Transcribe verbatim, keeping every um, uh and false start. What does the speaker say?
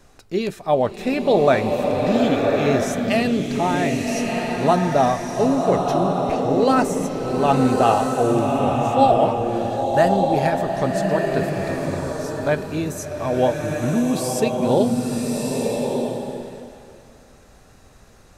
If our cable length d is n times lambda over two plus lambda over four, then we have a constructive interference. That is our blue signal